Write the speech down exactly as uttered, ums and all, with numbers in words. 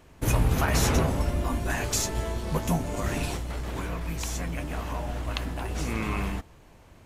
Some faster on backs, but don't worry. We'll be sending you home at a nice time. Mm.